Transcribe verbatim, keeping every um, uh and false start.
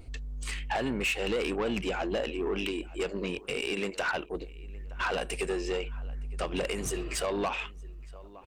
هل مش هلاقي والدي علق لي يقول لي يا ابني ايه اللي انت حلقه ده، حلقت كده ازاي؟ طب لا انزل صلح.